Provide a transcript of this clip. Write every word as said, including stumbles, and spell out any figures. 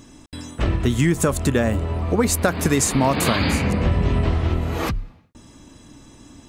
The youth of today always stuck to their smartphones.